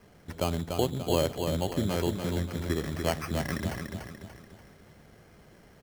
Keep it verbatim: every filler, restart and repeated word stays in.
He's done important work in multimodal tuning computer in vaccinating.